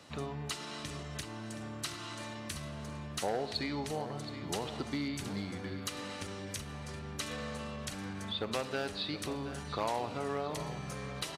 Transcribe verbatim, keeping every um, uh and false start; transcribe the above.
todo. All Silvana wants to be needed. Someone that people call her own.